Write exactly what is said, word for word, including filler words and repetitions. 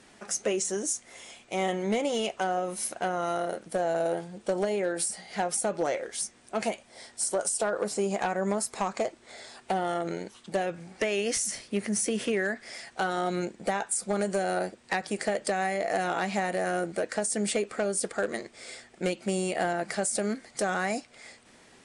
spaces, and many of uh, the, the layers have sublayers. Okay, so let's start with the outermost pocket. Um, the base, you can see here, um, that's one of the AccuCut die. Uh, I had uh, the Custom Shape Pros department make me a custom die